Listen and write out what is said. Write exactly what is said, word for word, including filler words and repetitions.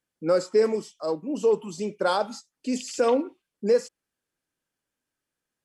nós temos alguns outros entraves que são necessários.